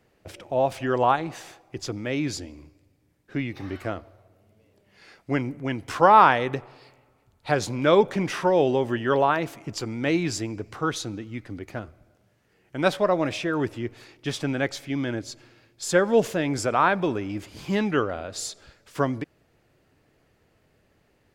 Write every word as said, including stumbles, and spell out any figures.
off your life, it's amazing who you can become. When, when pride has no control over your life, it's amazing the person that you can become. And that's what I want to share with you just in the next few minutes. Several things that I believe hinder us from being